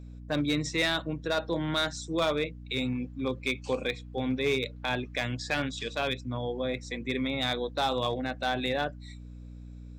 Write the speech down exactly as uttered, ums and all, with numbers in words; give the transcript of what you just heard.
también sea un trato más suave en lo que corresponde al cansancio, ¿sabes? No voy a sentirme agotado a una tal edad